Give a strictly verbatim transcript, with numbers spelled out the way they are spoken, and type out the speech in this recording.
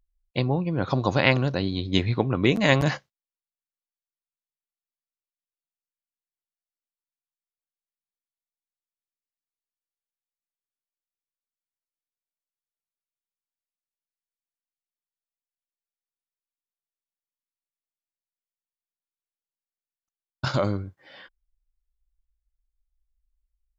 Em muốn giống như là không cần phải ăn nữa, tại vì nhiều khi cũng là biếng ăn á. Ừ.